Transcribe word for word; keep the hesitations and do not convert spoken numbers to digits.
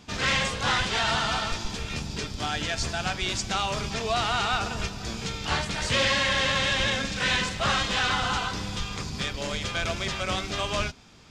España, vaya hasta la vista orduar. Hasta siempre España, me voy pero muy pronto volveré.